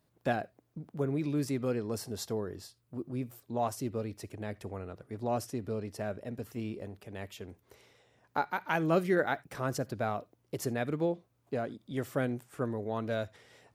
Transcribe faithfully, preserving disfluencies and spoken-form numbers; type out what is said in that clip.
that when we lose the ability to listen to stories, we've lost the ability to connect to one another. We've lost the ability to have empathy and connection. I, I love your concept about it's inevitable. Yeah, your friend from Rwanda,